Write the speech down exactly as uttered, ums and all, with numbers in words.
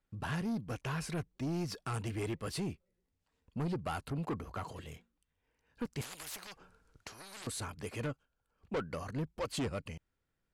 भारी बतास र तेज आँधीबेहरीपछि मैले बाथरुमको ढोका खोलेँ र त्यहाँ बसेको ठुलो साँप देखेर म डरले पछि हटेँ।